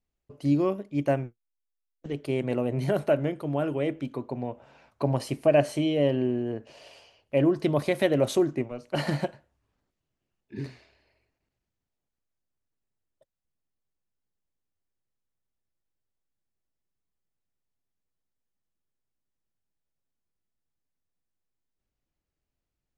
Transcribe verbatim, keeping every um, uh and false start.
contigo y también de que me lo vendieron también como algo épico, como, como si fuera así el, el último jefe de los últimos.